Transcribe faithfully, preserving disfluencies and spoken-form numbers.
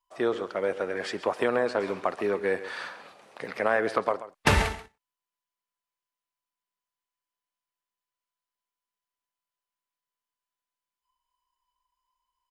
Otra vez a tener situaciones, ha habido un partido que, que el que no haya visto el partido.